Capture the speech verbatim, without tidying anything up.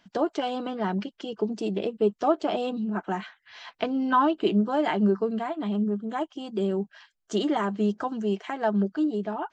tốt cho em, anh làm cái kia cũng chỉ để về tốt cho em, hoặc là anh nói chuyện với lại người con gái này, người con gái kia đều chỉ là vì công việc hay là một cái gì đó.